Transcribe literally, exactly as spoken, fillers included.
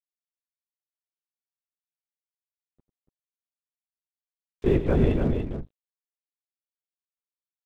Beta menos.